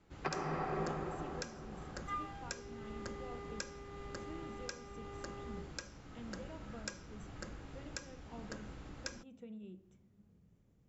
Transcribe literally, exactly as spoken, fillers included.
twenty-eight.